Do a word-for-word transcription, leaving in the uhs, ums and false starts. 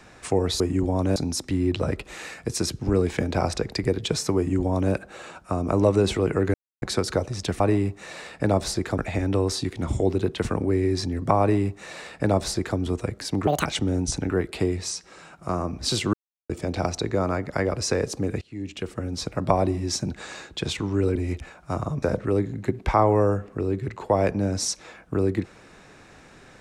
force the way you want it and speed. Like it's just really fantastic to get it just the way you want it. Um, I love this, really ergonomic. So it's got these different body and obviously comfort handles, so you can hold it at different ways in your body, and obviously comes with like some great attachments and a great case. Um, it's just really fantastic gun. I, I got to say, it's made a huge difference in our bodies, and just really um, that really good power, really good quietness, really good